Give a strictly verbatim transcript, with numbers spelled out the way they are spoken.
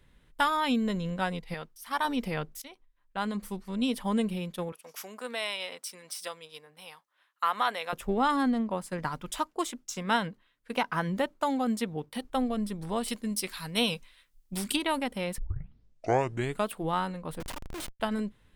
쌓아있는 인간이 되었, 사람이 되었지? 라는 부분이 저는 개인적으로 좀 궁금해지는 지점이기는 해요. 아마 내가 좋아하는 것을 나도 찾고 싶지만 그게 안 됐던 건지 못했던 건지 무엇이든지 간에 무기력에 대해서 내가 좋아하는 것을 찾고 싶다는